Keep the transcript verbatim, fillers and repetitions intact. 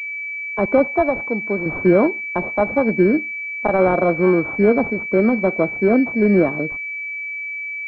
Aquesta descomposició es fa servir per a la resolució de sistemes d'equacions lineals.